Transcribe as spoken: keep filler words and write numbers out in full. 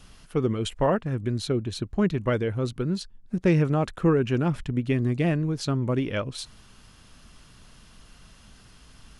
for the most part, have been so disappointed by their husbands that they have not courage enough to begin again with somebody else.